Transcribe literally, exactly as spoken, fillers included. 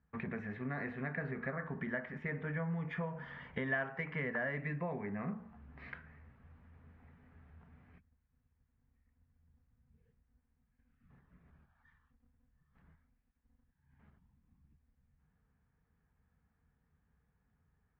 Porque pues es una, es una canción que recopila, que siento yo mucho el arte que era David Bowie, ¿no?